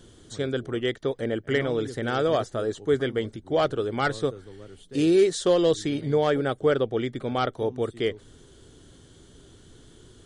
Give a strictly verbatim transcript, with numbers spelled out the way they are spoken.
del proyecto en el Pleno del Senado hasta después del veinticuatro de marzo y solo si no hay un acuerdo político marco, porque